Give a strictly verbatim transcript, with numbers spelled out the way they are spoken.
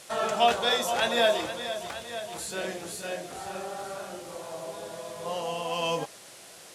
High bass, Ali Ali. Hussein, Hussein.